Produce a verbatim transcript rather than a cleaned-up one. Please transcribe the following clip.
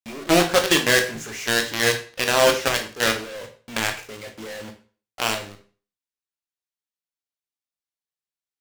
we'll cover the American for sure here, and I'll try and throw a little Mac thing at the end. Um,